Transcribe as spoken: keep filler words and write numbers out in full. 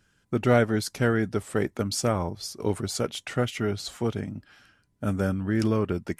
The drivers carried the freight themselves over such treacherous footing and then reloaded the